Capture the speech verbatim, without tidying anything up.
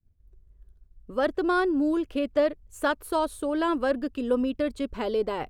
वर्तमान मूल खेतर सत्त सौ सोलां वर्ग किलोमीटर च फैले दा ऐ।